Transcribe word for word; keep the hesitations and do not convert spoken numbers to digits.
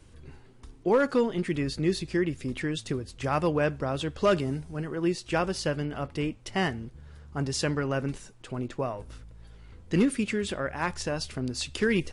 Oracle introduced new security features to its Java web browser plugin when it released Java seven Update ten on December eleventh, twenty twelve. The new features are accessed from the Security